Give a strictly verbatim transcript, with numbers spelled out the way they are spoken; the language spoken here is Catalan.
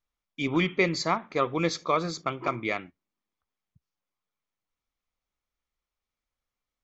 I vull pensar que algunes coses van canviant.